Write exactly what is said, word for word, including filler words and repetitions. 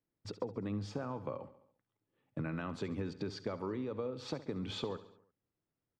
opening salvo and announcing his discovery of a second sort